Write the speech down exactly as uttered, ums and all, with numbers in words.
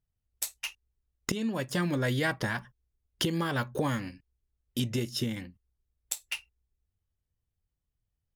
Tin wacamo layata ki malakwang idye ceng.